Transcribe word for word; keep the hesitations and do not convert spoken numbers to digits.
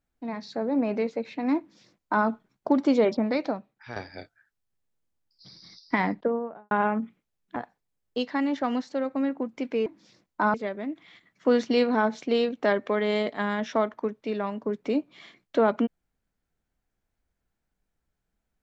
এখানে আসতে হবে মেয়েদের সেকশনে। আহ কুর্তি চাইছেন তাই তো? হ্যাঁ, হ্যাঁ। হ্যাঁ, তো আহ, আহ, এখানে সমস্ত রকমের কুর্তি পেয়ে আহ, যাবেন। ফুল স্লিভ, হাফ স্লিভ, তারপরে শর্ট কুর্তি, লং কুর্তি। তো আপনি